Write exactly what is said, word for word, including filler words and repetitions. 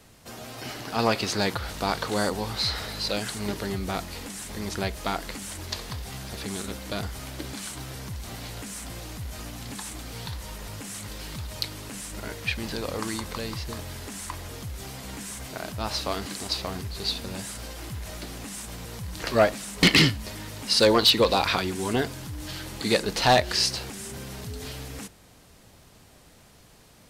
I like his leg back where it was, so I'm going to bring him back, bring his leg back. I think it looked better. Right, which means I've got to replace it. Right, that's fine, that's fine, just for there. Right, so once you got that how you want it, you get the text.